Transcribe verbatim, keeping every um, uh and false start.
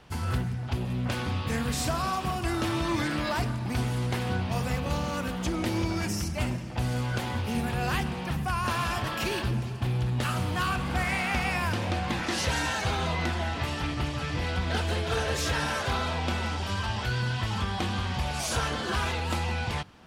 There is someone who is like me. All they want to do is stand. Even like to find a key. I'm not man. Shadow. Nothing but a shadow. Sunlight.